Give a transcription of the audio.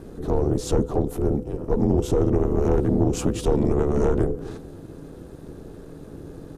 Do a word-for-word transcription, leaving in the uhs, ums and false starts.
Carl is so confident, but more so than I've ever heard him, more switched on than I've ever heard him.